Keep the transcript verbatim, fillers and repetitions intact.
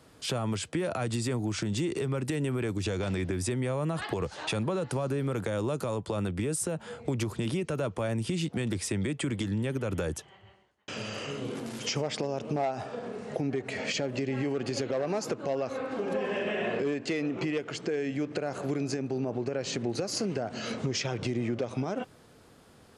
Шамышпе ажизен гушинжи эмерден эмере гучаганы идывзем яланахпур. Шанбада твада эмер гайла калыпланы беса, уджухнеги тада паянхи житменлік сембе тюргелінек дардать. Чувашлалартма кунбек шавдери ювар дезек аламасты палах. Тен перекішті ютрах вырынзен булма булдарашы булзасында, ну шавдери юдахмар.